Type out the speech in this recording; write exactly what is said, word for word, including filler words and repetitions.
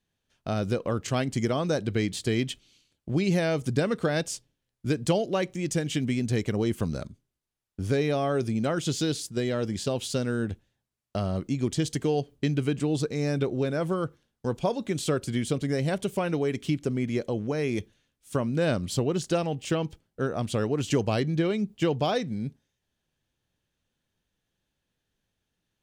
uh, that are trying to get on that debate stage. We have the Democrats that don't like the attention being taken away from them. They are the narcissists. They are the self-centered, uh, egotistical individuals. And whenever Republicans start to do something, they have to find a way to keep the media away from them. So what is Donald Trump, or I'm sorry, what is Joe Biden doing? Joe Biden